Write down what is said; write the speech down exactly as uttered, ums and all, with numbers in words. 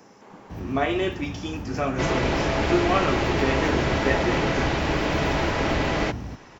minor tweaking to some of the songs. So one of the better better